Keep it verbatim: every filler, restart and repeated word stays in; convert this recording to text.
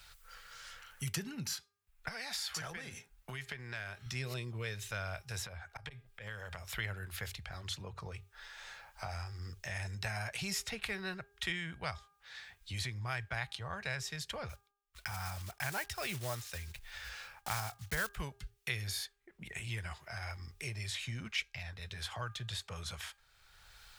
You didn't? Oh, yes. Tell been, me. We've been uh, dealing with, uh, there's a, a big bear, about three hundred fifty pounds locally. Um, and uh, he's taken it up to, well, using my backyard as his toilet. Um, and I tell you one thing, uh, bear poop is, you know, um, it is huge and it is hard to dispose of.